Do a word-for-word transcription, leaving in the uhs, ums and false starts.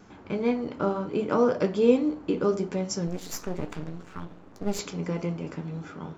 and then uh, it all again it all depends on which school they're coming from which kindergarten they're coming from